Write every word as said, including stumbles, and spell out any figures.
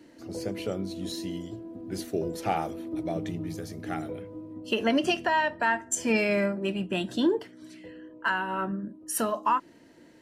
conceptions you see these folks have about doing business in Canada? Okay, let me take that back to maybe banking. Um, so